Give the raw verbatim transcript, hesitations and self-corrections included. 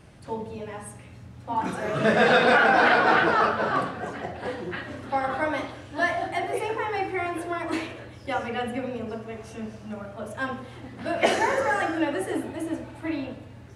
Tolkien-esque plots or far from it. But at the same time, my parents weren't like, yeah, my dad's giving me a look like she's nowhere close. Um, but my parents were like, you know, this is this is pretty